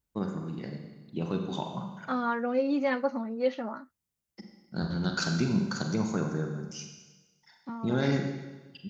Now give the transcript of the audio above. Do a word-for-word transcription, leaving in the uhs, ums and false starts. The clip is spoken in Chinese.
或者说也也会不好吗？啊，容易意见不统一是吗？嗯，那肯定肯定会有这个问题，因哦，为